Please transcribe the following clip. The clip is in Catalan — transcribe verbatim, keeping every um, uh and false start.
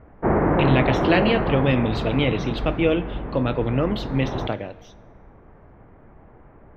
En la castlania trobem els Banyeres i els Papiol com a cognoms més destacats.